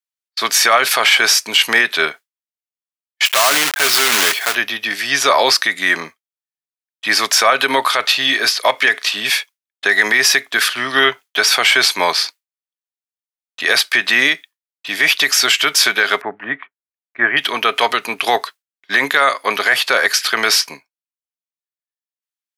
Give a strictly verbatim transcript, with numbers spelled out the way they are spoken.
Sozialfaschisten schmähte. Stalin persönlich hatte die Devise ausgegeben: Die Sozialdemokratie ist objektiv der gemäßigte Flügel des Faschismus. Die S P D, die wichtigste Stütze der Republik, geriet unter doppelten Druck linker und rechter Extremisten.